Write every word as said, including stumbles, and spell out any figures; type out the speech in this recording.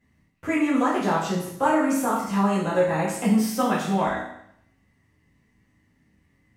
Premium luggage options, buttery soft Italian leather bags, and so much more.